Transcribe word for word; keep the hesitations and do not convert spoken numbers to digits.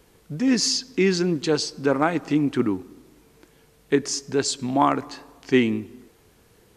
This isn't just the right thing to do. It's the smart thing